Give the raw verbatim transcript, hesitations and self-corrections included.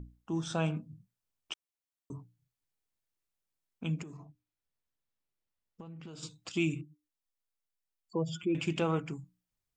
two sine into one plus three cos square theta by two